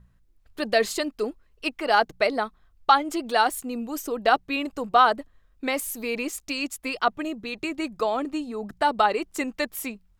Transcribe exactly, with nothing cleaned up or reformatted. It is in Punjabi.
ਪ੍ਰਦਰਸ਼ਨ ਤੋਂ ਇੱਕ ਰਾਤ ਪਹਿਲਾਂ ਪੰਜ ਗਲਾਸ ਨਿੰਬੂ ਸੋਡਾ ਪੀਣ ਤੋਂ ਬਾਅਦ ਮੈਂ ਸਵੇਰੇ ਸਟੇਜ 'ਤੇ ਆਪਣੀ ਬੇਟੇ ਦੇ ਗਾਉਣ ਦੀ ਯੋਗਤਾ ਬਾਰੇ ਚਿੰਤਤ ਸੀ।